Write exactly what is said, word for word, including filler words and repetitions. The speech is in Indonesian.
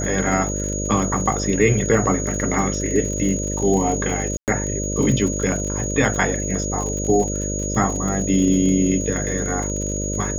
era uh, Tampak Siring itu yang paling terkenal sih. Di Goa Gajah itu juga ada kayaknya setauku, sama di daerah Mah